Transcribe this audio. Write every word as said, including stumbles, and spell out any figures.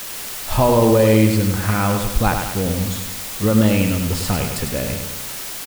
Hallways and house platforms remain on the site today.